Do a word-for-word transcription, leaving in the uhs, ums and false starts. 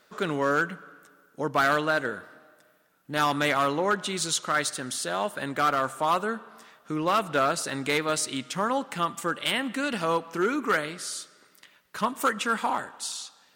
spoken word or by our letter. Now may our Lord Jesus Christ himself and God our Father, who loved us and gave us eternal comfort and good hope through grace, comfort your hearts